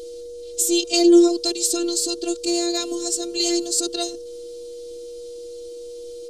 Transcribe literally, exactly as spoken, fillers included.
Si Él nos autorizó a nosotros que hagamos asamblea y nosotras